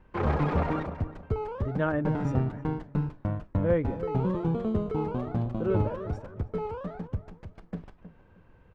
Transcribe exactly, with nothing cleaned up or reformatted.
Did not end up the same way. Very good. A little bit better this time.